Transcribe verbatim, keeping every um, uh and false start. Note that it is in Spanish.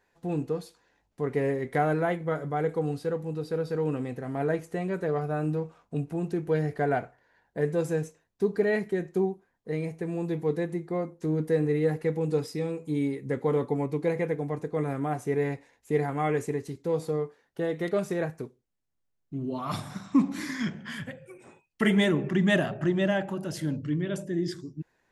puntos, porque cada like va- vale como un cero punto cero cero uno. Mientras más likes tenga, te vas dando un punto y puedes escalar. Entonces, ¿tú crees que tú, en este mundo hipotético, tú tendrías qué puntuación y de acuerdo a cómo tú crees que te comportes con los demás, si eres, si eres amable, si eres chistoso, ¿qué, qué consideras tú? Wow. Primero, primera, primera acotación, primer asterisco.